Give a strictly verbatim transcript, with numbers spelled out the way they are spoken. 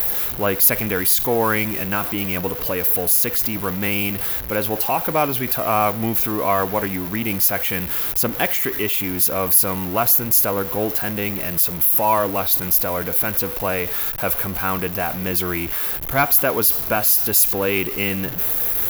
like secondary scoring and not being able to play a full sixty remain. But as we'll talk about as we t- uh, move through our What Are You Reading section, some extra issues of some less than stellar goaltending and some far less than stellar defensive play have compounded that misery. Perhaps that was best displayed in